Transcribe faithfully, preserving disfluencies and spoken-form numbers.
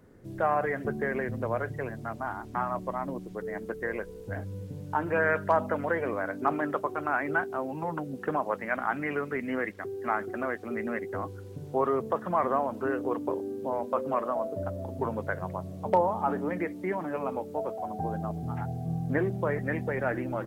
ஆறு எண்பத்தி ஏழு இருந்த வறட்சியில் என்னன்னா, நான் அப்ப ராணுவத்துக்கு போயிட்டேன், எண்பத்தி ஏழு இருந்தேன். அங்க பார்த்த முறைகள் வேற. நம்ம இந்த பக்கம்னா என்ன இன்னொன்னு முக்கியமா பாத்தீங்கன்னா, அன்னிலிருந்து இன்னி வரைக்கும், நான் சின்ன வயசுல இருந்து இன்னி வரைக்கும் ஒரு பசுமாடு தான் வந்து ஒரு பசுமாடு தான் வந்து குடும்பத்தை காப்பாங்க. அப்போ அதுக்கு வேண்டிய தீவனங்கள் நம்ம போக்கஸ் பண்ணும்போது என்ன ஆகும்னா, நெல் பயிர் நெல் பயிரை அதிகமா